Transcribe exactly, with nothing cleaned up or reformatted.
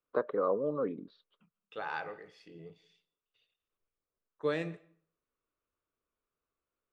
Ataque va uno y listo. Claro que sí. Cuen-